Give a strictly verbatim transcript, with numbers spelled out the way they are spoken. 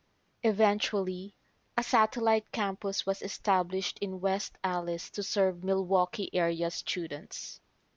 Eventually, a satellite campus was established in West Allis to serve Milwaukee-area students.